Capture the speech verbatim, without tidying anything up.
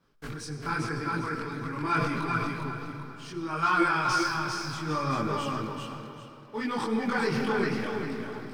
Representantes del cuerpo diplomático, ciudadanas y ciudadanos. Hoy nos convoca la historia.